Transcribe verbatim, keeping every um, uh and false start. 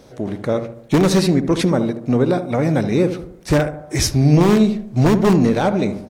publicar. Yo no sé si mi próxima novela la vayan a leer. O sea, es muy, muy vulnerable.